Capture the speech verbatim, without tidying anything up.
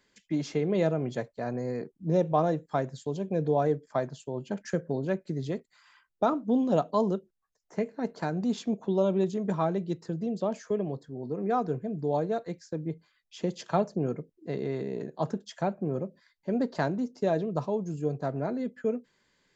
bir işime yaramayacak. Yani ne bana bir faydası olacak ne doğaya bir faydası olacak. Çöp olacak, gidecek. Ben bunları alıp tekrar kendi işimi kullanabileceğim bir hale getirdiğim zaman şöyle motive oluyorum. Ya diyorum, hem doğaya ekstra bir şey çıkartmıyorum, e, atık çıkartmıyorum. Hem de kendi ihtiyacımı daha ucuz yöntemlerle yapıyorum.